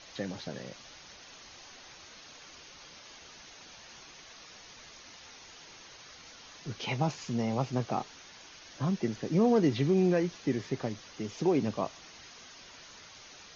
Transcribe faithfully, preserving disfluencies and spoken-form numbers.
ちゃいましたね。受けますね。まずなんか、なんていうんですか、今まで自分が生きてる世界ってすごいなんか、